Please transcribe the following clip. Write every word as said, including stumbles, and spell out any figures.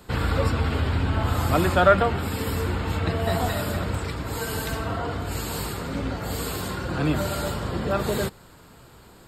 మళ్ళీ సార్ అంటావు అని